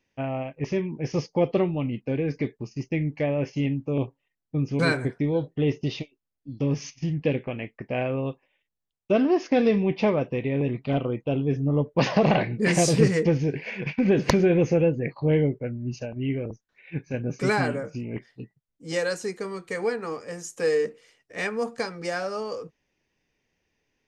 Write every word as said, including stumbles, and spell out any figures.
ah, ese- esos cuatro monitores que pusiste en cada asiento con su Claro. respectivo PlayStation dos interconectado. Tal vez jale mucha batería del carro y tal vez no lo pueda arrancar Sí, después de, después de dos horas de juego con mis amigos. O sea, no sé si, claro. si me explico. Y era así como que, bueno, este, hemos cambiado